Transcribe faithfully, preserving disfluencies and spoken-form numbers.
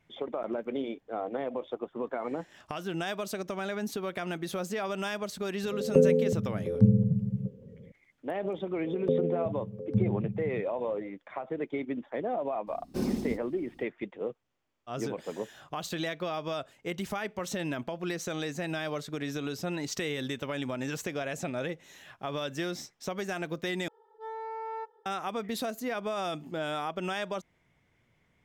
श्रोताहरूलाई पनि नयाँ वर्षको शुभकामना। हजुर, नयाँ वर्षको तपाईँलाई पनि शुभकामना विश्वासजी। अब नयाँ वर्षको रिजोल्युसन चाहिँ के छ तपाईँको? नयाँ वर्षको रिजोल्युसन चाहिँ अब के भन्ने त्यही अब खासै त केही पनि छैन। अब अब स्टे हेल्दी स्टे फिट हो। हजुर, अस्ट्रेलियाको अब एटी फाइभ पर्सेन्ट पपुलेसनले चाहिँ नयाँ वर्षको रिजोल्युसन स्टे हेल्दी तपाईँले भने जस्तै गरेछन् अरे। अब जे सबैजनाको त्यही नै। अब विश्वासजी अब अब नयाँ वर्ष